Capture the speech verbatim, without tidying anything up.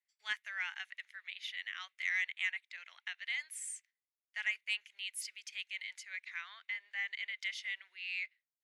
plethora of information out there and anecdotal evidence that I think needs to be taken into account. And then in addition, we